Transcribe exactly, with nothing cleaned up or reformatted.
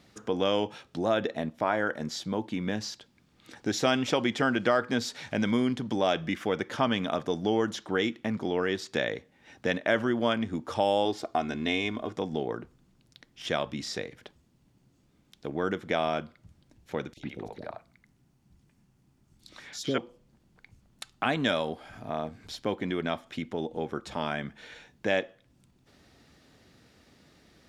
below, blood and fire and smoky mist. The sun shall be turned to darkness and the moon to blood before the coming of the Lord's great and glorious day. Then everyone who calls on the name of the Lord shall be saved. The word of God for the people of God. So I know, uh, spoken to enough people over time, that